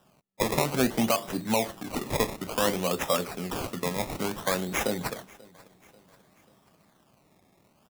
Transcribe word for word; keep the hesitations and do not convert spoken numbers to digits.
The company conducted multiple successful training rotations with an off-new training centre.